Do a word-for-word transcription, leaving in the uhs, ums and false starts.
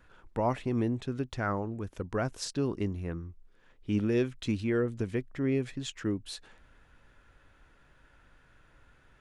brought him into the town with the breath still in him. He lived to hear of the victory of his troops